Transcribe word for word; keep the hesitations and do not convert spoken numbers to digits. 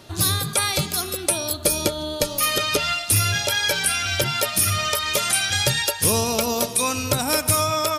ও কন্যা গো